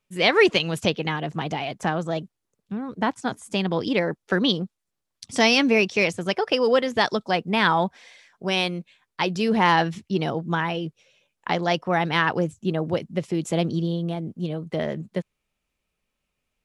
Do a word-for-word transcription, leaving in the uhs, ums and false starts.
everything was taken out of my diet. So I was like, well, that's not sustainable either for me. So I am very curious. I was like, okay, well, what does that look like now when I do have, you know, my, I like where I'm at with, you know, what the foods that I'm eating and, you know, the, the